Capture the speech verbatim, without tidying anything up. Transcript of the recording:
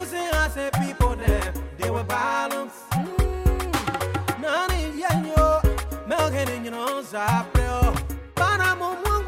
I say people there, they were balance. Nani yanyo, melgen in your nose up.